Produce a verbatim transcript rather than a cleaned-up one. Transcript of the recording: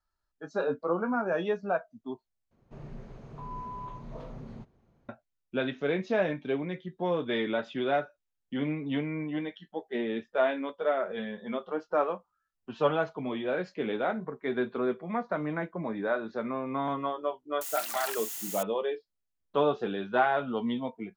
Es, el problema de ahí es la actitud. La diferencia entre un equipo de la ciudad y un, y un, y un equipo que está en, otra, eh, en otro estado, pues son las comodidades que le dan, porque dentro de Pumas también hay comodidades, o sea, no, no, no, no, no están mal los jugadores, todo se les da, lo mismo que les